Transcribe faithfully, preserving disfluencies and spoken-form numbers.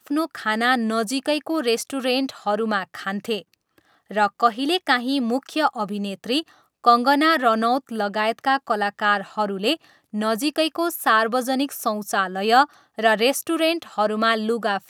आफ्नो खाना नजिकैको रेस्टुरेन्टहरूमा खान्थे र कहिलेकाहीँ मुख्य अभिनेत्री कङ्गना रनौत लगायतका कलाकारहरूले नजिकैको सार्वजनिक शौचालय र रेस्टुरेन्टहरूमा लुगा